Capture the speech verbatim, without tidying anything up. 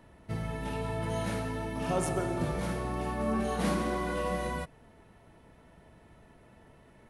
Husband,